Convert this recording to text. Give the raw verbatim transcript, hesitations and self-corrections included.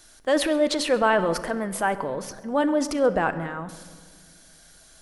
Those religious revivals come in cycles, and one was due about now.